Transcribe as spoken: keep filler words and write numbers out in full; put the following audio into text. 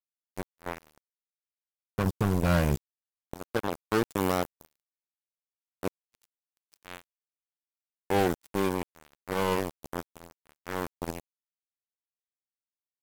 some guys. Oh,